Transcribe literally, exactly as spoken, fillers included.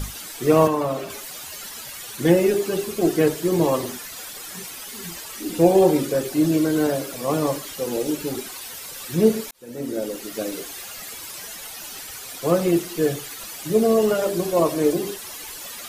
Ja me just sugu käest Jumal soovib, et inimene rajaks oma usu mitte millelegi täiesti, vaid Jumal lubab meil usk